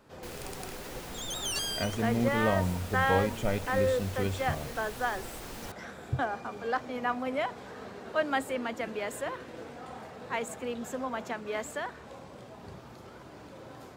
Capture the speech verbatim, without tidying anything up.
As they moved along, the boy tried to listen to his heart. Alhamdulillah, ni namanya pun masih macam biasa. Aiskrim semua macam biasa.